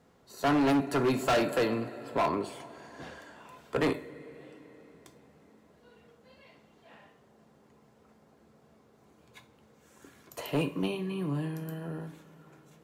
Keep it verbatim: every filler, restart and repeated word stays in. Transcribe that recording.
Some link to recycling swamps. But it take me anywhere.